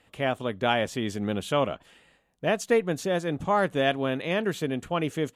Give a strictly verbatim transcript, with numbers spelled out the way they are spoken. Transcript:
Catholic Diocese in Minnesota. That statement says in part that when Anderson in twenty fifteen